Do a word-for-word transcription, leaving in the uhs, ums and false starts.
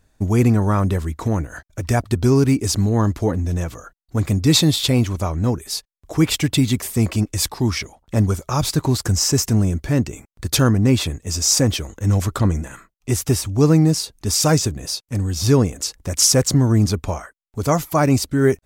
Waiting around every corner, adaptability is more important than ever. When conditions change without notice, quick strategic thinking is crucial. And with obstacles consistently impending, determination is essential in overcoming them. It's this willingness, decisiveness, and resilience that sets Marines apart. With our fighting spirit,